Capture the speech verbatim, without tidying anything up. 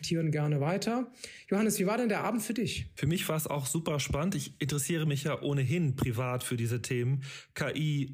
gerne weiter. Johannes, wie war denn der Abend für dich? Für mich war es auch super spannend. Ich interessiere mich ja ohnehin privat für diese Themen. K I,